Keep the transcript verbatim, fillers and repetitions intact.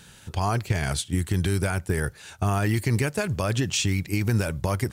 podcast. You can do that there. Uh, you can get that budget sheet, even that bucket